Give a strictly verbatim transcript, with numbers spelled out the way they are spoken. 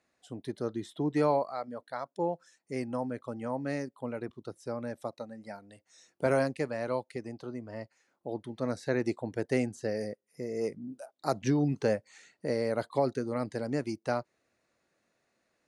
Su un titolo di studio a mio capo e nome e cognome con la reputazione fatta negli anni. Però è anche vero che dentro di me ho tutta una serie di competenze, ehm, aggiunte e raccolte durante la mia vita